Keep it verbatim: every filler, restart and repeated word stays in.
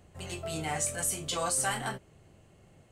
Pilipinas na si Josan